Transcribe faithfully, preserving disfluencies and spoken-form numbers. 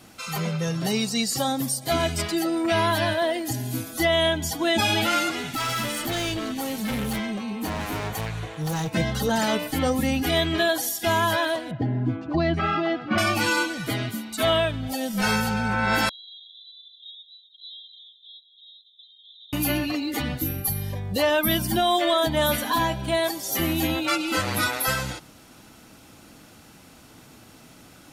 When the lazy sun starts to rise, dance with me, swing with me, like a cloud floating in the sky. With, with me, turn with me. There is no one else I can see.